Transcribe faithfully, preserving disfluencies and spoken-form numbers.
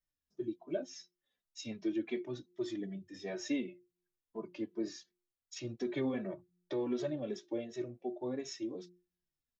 películas, siento yo que pos- posiblemente sea así, porque pues siento que, bueno, todos los animales pueden ser un poco agresivos,